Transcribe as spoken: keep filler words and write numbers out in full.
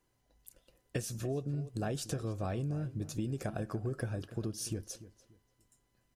Es wurden leichtere Weine mit weniger Alkoholgehalt produziert.